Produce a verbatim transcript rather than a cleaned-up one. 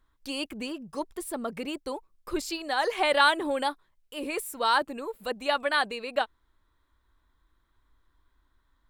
Cake ਦੀ ਗੁਪਤ ਸਮੱਗਰੀ ਤੋਂ ਖੁਸ਼ੀ ਨਾਲ ਹੈਰਾਨ ਹੋਣਾ, ਇਹ ਸੁਆਦ ਨੂੰ ਵਧੀਆ ਬਣਾ ਦੇਵੇਗਾ।